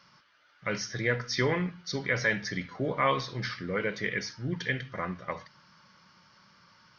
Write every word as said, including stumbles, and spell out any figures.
Als Reaktion zog er sein Trikot aus und schleuderte es wutentbrannt auf die Straße.